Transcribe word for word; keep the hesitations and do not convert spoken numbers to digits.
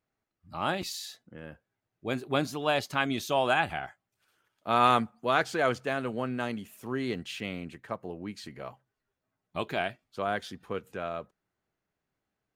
Nice. Yeah. When's when's the last time you saw that hair? Um. Well, actually, I was down to one ninety-three and change a couple of weeks ago. Okay. So I actually put uh,